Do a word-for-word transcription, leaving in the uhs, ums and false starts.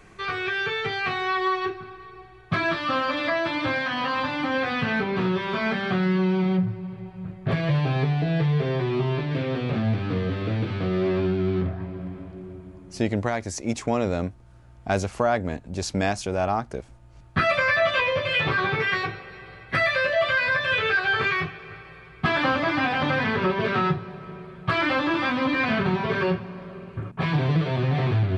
So you can practice each one of them as a fragment, just master that octave.